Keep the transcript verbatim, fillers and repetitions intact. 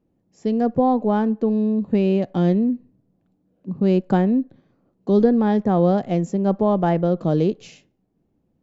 Singapore Kwangtung Hui En Hui Kuan Golden Mile Tower and Singapore Bible College